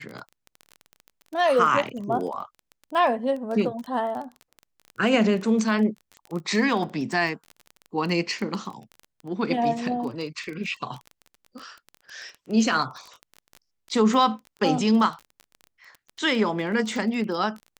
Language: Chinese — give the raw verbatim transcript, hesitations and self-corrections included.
那有些什么？那有些什么中餐啊？哎呀，这个中餐我只有比在国内吃的好，不会比在国内吃的少。你想，就说北京吧，嗯、最有名的全聚德